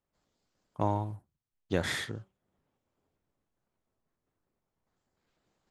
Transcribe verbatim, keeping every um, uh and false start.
哦，也是。